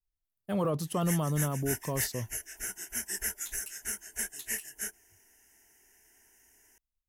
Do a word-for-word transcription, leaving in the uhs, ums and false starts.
E nwere ọtụtụ anụmanụ na-agba oke ọsọ.